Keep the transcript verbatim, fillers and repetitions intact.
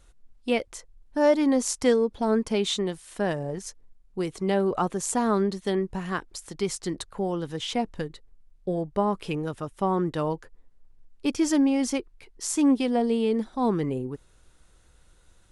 Yet, heard in a still plantation of firs, with no other sound than perhaps the distant call of a shepherd or barking of a farm dog, it is a music singularly in harmony with